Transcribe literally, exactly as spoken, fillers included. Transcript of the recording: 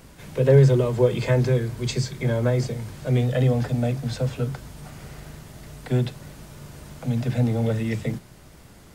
But there is a lot of work you can do, which is, you know, amazing. I mean, anyone can make themselves look good. I mean, depending on whether you think